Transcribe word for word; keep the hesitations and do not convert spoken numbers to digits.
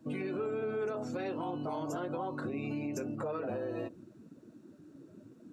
Tu veux leur faire entendre un grand cri de colère.